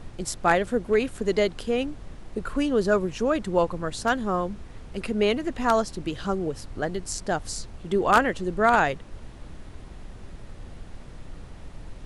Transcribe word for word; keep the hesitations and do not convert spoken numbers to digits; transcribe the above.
In spite of her grief for the dead king, the queen was overjoyed to welcome her son home, and commanded the palace to be hung with splendid stuffs to do honor to the bride.